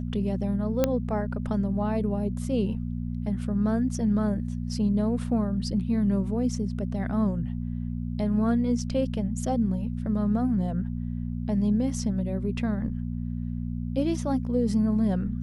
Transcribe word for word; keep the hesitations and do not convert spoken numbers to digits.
together in a little bark upon the wide, wide sea, and for months and months see no forms and hear no voices but their own, and one is taken suddenly from among them, and they miss him at every turn. It is like losing a limb,